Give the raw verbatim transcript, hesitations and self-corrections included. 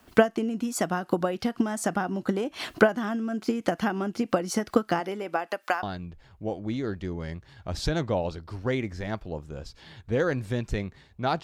प्रतिनिधि सभाको बैठकमा सभामुखले प्रधानमन्त्री तथा मन्त्री परिषदको कार्यालयबाट प्राप्त what we are doing. Uh, Senegal is a great example of this. They're inventing not